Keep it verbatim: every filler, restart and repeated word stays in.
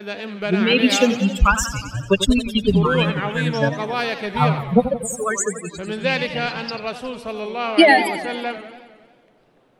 should be trusting, but we keep in mind وقضايا كثيرة. فمن ذلك أن الرسول صلى الله عليه وسلم